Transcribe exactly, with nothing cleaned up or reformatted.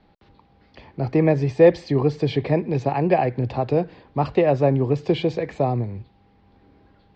Nachdem er sich selbst juristische Kenntnisse angeeignet hatte, machte er sein juristisches Examen.